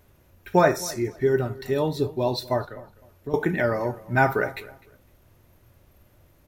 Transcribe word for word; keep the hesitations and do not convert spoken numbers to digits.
Twice he appeared on "Tales of Wells Fargo", "Broken Arrow", "Maverick".